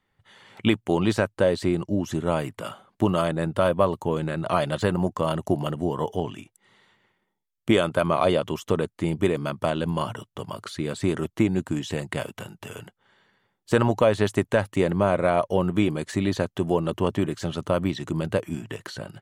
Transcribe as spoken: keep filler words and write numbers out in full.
Lippuun lisättäisiin uusi raita, punainen tai valkoinen, aina sen mukaan kumman vuoro oli. Pian tämä ajatus todettiin pidemmän päälle mahdottomaksi ja siirryttiin nykyiseen käytäntöön. Sen mukaisesti tähtien määrää on viimeksi lisätty vuonna tuhatyhdeksänsataaviisikymmentäyhdeksän.